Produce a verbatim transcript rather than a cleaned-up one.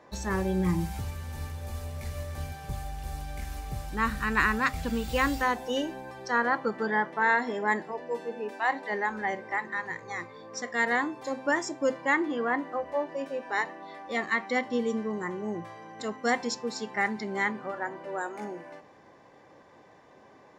persalinan. Nah, anak-anak, demikian tadi cara beberapa hewan ovovivipar dalam melahirkan anaknya. Sekarang coba sebutkan hewan ovovivipar yang ada di lingkunganmu. Coba diskusikan dengan orang tuamu.